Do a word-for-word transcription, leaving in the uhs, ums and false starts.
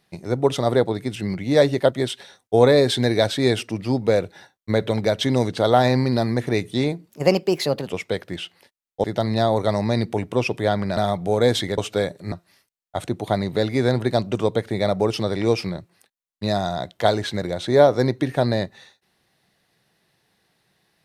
Δεν μπορούσε να βρει από δική της δημιουργία. Είχε κάποιες ωραίες συνεργασίες του Τζούμπερ με τον Γκατσίνοβιτς, αλλά έμειναν μέχρι εκεί. Δεν υπήρξε ο τρίτος παίκτης. Ότι ήταν μια οργανωμένη πολυπρόσωπη άμυνα να μπορέσει, ώστε να... αυτοί που είχαν οι Βέλγοι δεν βρήκαν τον τρίτο παίκτη για να μπορέσουν να τελειώσουν μια καλή συνεργασία. Δεν υπήρχαν